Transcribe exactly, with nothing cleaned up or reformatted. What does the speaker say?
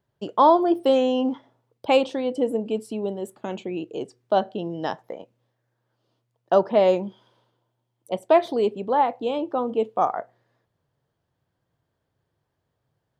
The only thing patriotism gets you in this country is fucking nothing. Okay? Especially if you're black, you ain't gonna get far.